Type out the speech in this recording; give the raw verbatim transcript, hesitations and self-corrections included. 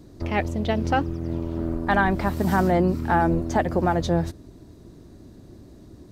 Karen Syngenta. And I'm Catherine Hamlin, um, Technical Manager.